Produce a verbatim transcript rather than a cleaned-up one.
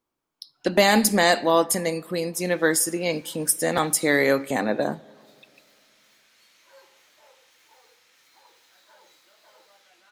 The band met while attending Queen's University in Kingston, Ontario, Canada.